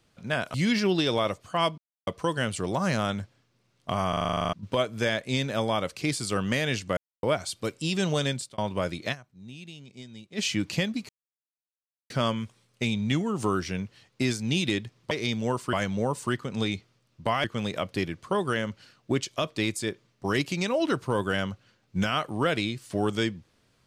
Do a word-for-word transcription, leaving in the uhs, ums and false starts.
Now, usually a lot of prob uh, programs rely on, uh, but that in a lot of cases are managed by O S. But even when installed by the app, needing in the issue can become a newer version is needed by a more fre by more frequently by frequently updated program, which updates it, breaking an older program not ready for the